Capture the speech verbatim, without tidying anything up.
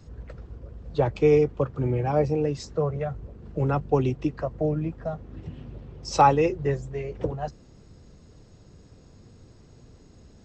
ya que por primera vez en la historia una política pública sale desde una